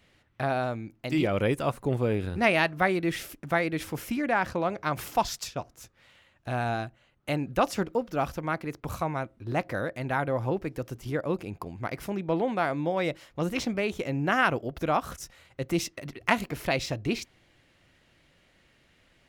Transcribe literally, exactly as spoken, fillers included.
Um, en die, die jouw reet af kon vegen. Nou ja, waar je dus, waar je dus voor vier dagen lang aan vast zat. Uh, en dat soort opdrachten maken dit programma lekker. En daardoor hoop ik dat het hier ook in komt. Maar ik vond die ballon daar een mooie... Want het is een beetje een nare opdracht. Het is eigenlijk een vrij sadist.